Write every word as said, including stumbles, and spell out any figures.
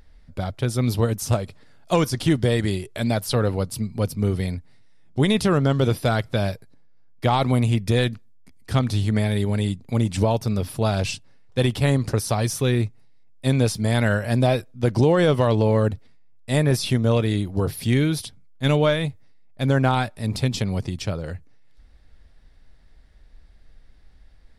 baptisms where it's like, oh, it's a cute baby, and that's sort of what's what's moving. We need to remember the fact that God, when he did come to humanity, when he when he dwelt in the flesh, that he came precisely in this manner, and that the glory of our Lord and his humility were fused in a way, and they're not in tension with each other.